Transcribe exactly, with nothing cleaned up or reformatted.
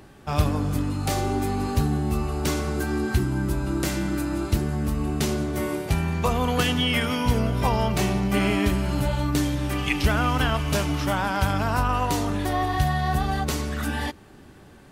But when you hold me near, you drown out the crowd.